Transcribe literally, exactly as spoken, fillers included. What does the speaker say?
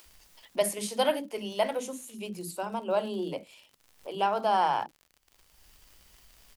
بس مش لدرجة اللي أنا باشوفه في الفيديوز فاهمة؟ اللي هو ال اللي أقعد أ